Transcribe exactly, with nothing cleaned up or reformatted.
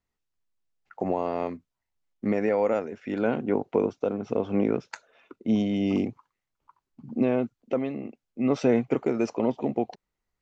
como a media hora de fila, yo puedo estar en Estados Unidos. Y eh, también, no sé, creo que desconozco un poco